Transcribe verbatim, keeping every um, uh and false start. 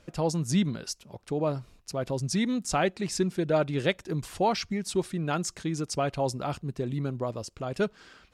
zweitausendsieben ist. Oktober zweitausendsieben. Zeitlich sind wir da direkt im Vorspiel zur Finanzkrise zweitausendacht mit der Lehman Brothers Pleite.